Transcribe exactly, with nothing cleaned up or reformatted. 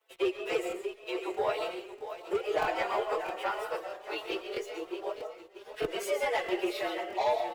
take place due to boiling. Very large amount of heat transfer will take place due to boiling. So this is an application of